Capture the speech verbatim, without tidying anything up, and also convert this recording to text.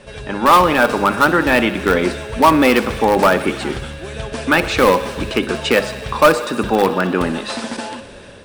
and rolling over one hundred eighty degrees one metre before a wave hits you. Make sure you keep your chest close to the board when doing this.